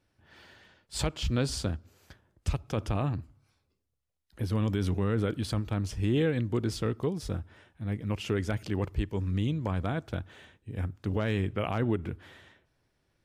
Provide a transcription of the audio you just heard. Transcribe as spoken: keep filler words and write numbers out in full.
Suchness, uh, tattata, is one of these words that you sometimes hear in Buddhist circles, uh, and I'm not sure exactly what people mean by that. Uh, yeah, the way that I would